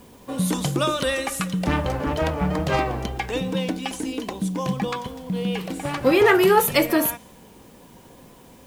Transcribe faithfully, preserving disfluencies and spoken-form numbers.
Sus flores de bellísimos colores. Muy bien amigos, esto es